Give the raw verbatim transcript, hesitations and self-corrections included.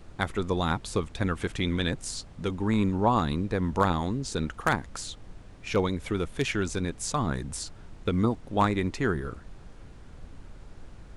After the lapse of ten or fifteen minutes, the green rind embrowns and cracks, showing through the fissures in its sides the milk-white interior.